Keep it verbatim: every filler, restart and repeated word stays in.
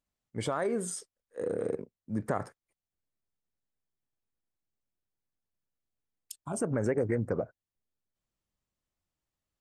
مش عايز، آه، دي بتاعتك. حسب مزاجك انت بقى.